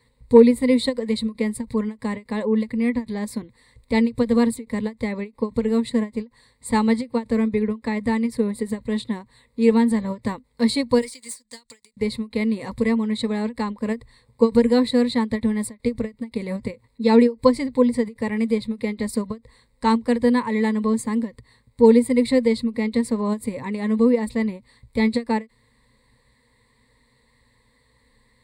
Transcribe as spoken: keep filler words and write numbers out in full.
Police निरीक्षक देशमुख यांचा पूर्ण कार्यकाळ उल्लेखनीय ठरला असून त्यांनी पदभार स्वीकारला त्यावेळी कोपरगाव शहरातील सामाजिक वातावरण बिघडून कायदा आणि सुव्यवस्थेचा प्रश्न निर्माण झाला होता। अशी परिस्थिती सुद्धा प्रदीप देशमुख यांनी अपुऱ्या मनुष्यबळावर काम करत कोपरगाव शहर शांत ठेवण्यासाठी प्रयत्न केले होते। यावेळी उपस्थित पोलीस अधिकाऱ्यांनी देशमुख यांच्यासोबत काम करताना आलेला अनुभव सांगत पोलीस निरीक्षक देशमुख यांच्या स्वभावाचे आणि अनुभवी असल्याने त्यांच्या कार्य